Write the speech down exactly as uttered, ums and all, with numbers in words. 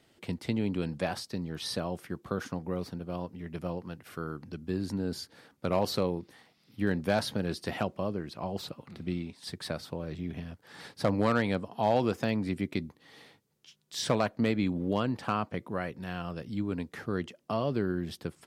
continuing to invest in yourself, your personal growth and develop, your development for the business, but also your investment is to help others also to be successful as you have. So I'm wondering, of all the things, if you could select maybe one topic right now that you would encourage others to